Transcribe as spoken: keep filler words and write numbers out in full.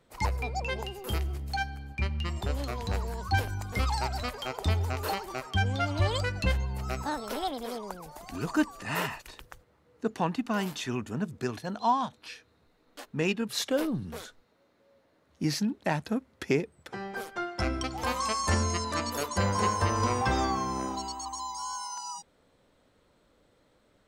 Look at that. The Pontipine children have built an arch made of stones. Isn't that a pip?